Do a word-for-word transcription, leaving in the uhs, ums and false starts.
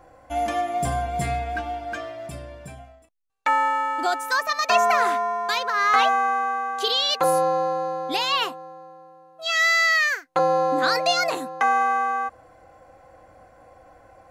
ごちそうさまでした。バイバイ。起立。礼。にゃー。なんでやねん。